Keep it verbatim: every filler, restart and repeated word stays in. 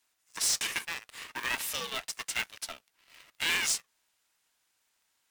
We're going to fall onto the tabletop. Is